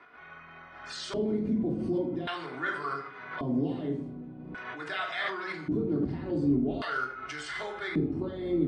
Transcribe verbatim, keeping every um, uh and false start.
So many people float down the river of life without ever even putting their paddles in the water, just hoping and praying